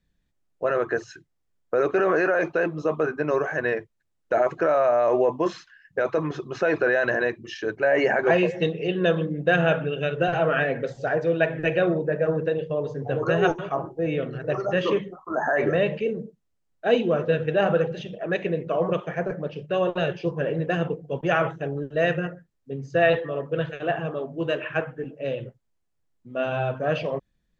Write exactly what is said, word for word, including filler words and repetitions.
وانا بكسل. فلو كده ايه رايك طيب نظبط الدنيا ونروح هناك؟ ده على فكره هو بص يعتبر مس- مسيطر يعني هناك، مش هتلاقي اي حاجه عايز خالص. تنقلنا من دهب للغردقه معاك، بس عايز اقول لك ده جو، ده جو تاني خالص. انت في هو جو دهب حرفيا الجو نفسه هتكتشف بتاع كل حاجه. اماكن. ايوه، ده في دهب هتكتشف اماكن انت عمرك في حياتك ما شفتها ولا هتشوفها، لان دهب الطبيعه الخلابه من ساعه ما ربنا خلقها موجوده لحد الان، ما فيهاش